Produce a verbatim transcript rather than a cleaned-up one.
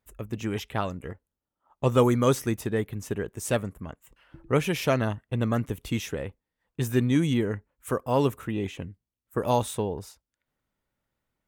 of the Jewish calendar, although we mostly today consider it the seventh month. Rosh Hashanah, in the month of Tishrei, is the new year for all of creation, for all souls.